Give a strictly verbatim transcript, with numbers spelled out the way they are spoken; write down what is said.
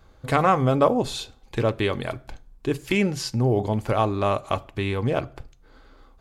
kan använda oss till att be om hjälp. Det finns någon för alla att be om hjälp.